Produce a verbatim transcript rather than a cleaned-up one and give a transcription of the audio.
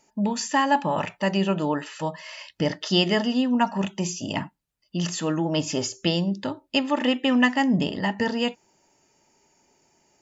bussa alla porta di Rodolfo per chiedergli una cortesia. Il suo lume si è spento e vorrebbe una candela per riaccendere.